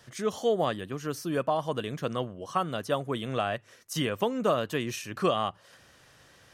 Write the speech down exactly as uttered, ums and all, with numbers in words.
之后啊，也就是四月八号的凌晨呢，武汉呢将会迎来解封的这一时刻啊。